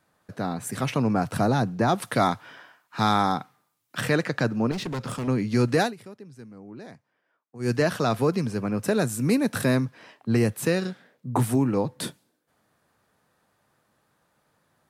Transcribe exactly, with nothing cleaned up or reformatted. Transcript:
את השיחה שלנו מההתחלה, דווקא החלק הקדמוני שבתוכנו יודע לחיות עם זה מעולה, הוא יודע איך לעבוד עם זה, ואני רוצה להזמין אתכם לייצר גבולות,